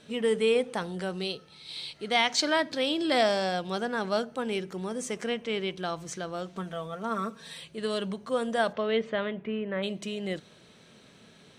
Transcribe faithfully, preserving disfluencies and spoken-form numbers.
இடுதே தங்கமே. இது ஆக்சுவலாக ட்ரெயினில் மொதல் நான் ஒர்க் பண்ணியிருக்கும் போது செக்ரட்டேரியட்டில் ஆஃபீஸில் ஒர்க் பண்ணுறவங்கலாம் இது ஒரு புக்கு வந்து அப்போவே செவன்ட்டி நைன்டீன் இருக்கு